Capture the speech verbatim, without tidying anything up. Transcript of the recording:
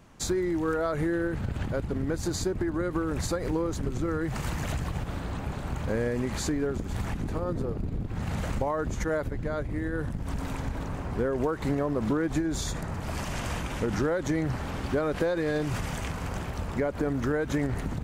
See, we're out here at the Mississippi River in Saint Louis, Missouri, and you can see there's tons of barge traffic out here. They're working on the bridges. They're dredging down at that end. Got them dredging